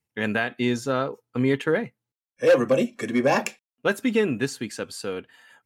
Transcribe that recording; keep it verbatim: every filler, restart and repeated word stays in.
And that is uh, Amir Touré. Hey, everybody. Good to be back. Let's begin this week's episode